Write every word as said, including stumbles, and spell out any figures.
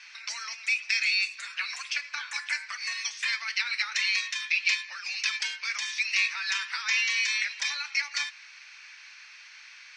Todos los títeres, la noche está pa' que todo el mundo se vaya al garete. D J por un dembow pero sin dejarla caer. Que todas las diablas